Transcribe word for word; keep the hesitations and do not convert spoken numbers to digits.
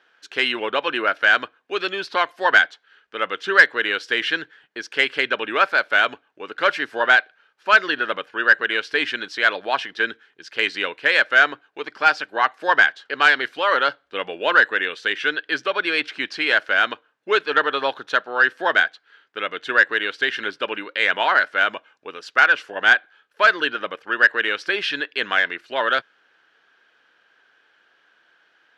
It's K U O W F M with a news talk format. The number two rank radio station is K K W F F M with a country format. Finally, the number three rank radio station in Seattle, Washington is K Z O K F M with a classic rock format. In Miami, Florida, the number one rank radio station is W H Q T F M with an urban adult contemporary format. The number two rank radio station is W A M R F M with a Spanish format. Finally, the number three rank radio station in Miami, Florida